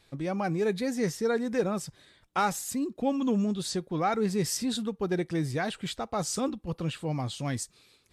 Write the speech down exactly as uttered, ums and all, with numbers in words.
também a maneira de exercer a liderança. Assim como no mundo secular, o exercício do poder eclesiástico está passando por transformações.